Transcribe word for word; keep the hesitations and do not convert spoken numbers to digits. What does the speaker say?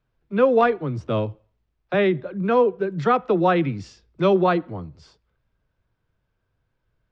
No white ones, though. Hey, no, drop the whiteys. No white ones.